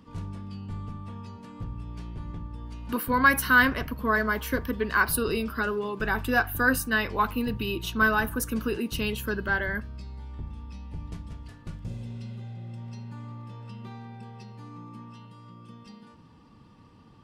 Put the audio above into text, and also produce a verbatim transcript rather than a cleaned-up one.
Before my time at Pecoria, my trip had been absolutely incredible, but after that first night walking the beach, my life was completely changed for the better.